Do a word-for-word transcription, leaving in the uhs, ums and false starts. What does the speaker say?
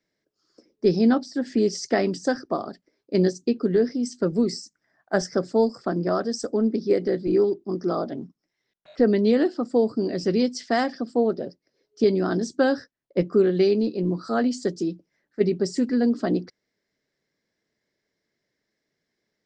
Die Henopsrivier skuim sigbaar en is ekologies verwoes as gevolg van jare se onbeheerde rioolontlading. Kriminele vervolging is reeds ver gevorder teen Johannesburg, Ekurhuleni en Mogale City vir die besoedeling van die